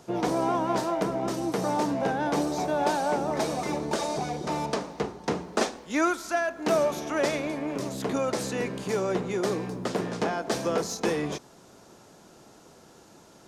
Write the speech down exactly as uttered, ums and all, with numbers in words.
run from themselves. You said no strings could secure you at the station.